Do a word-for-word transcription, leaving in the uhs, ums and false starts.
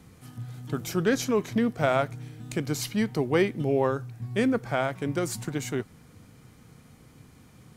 The traditional canoe pack can dispute the weight more in the pack and does traditionally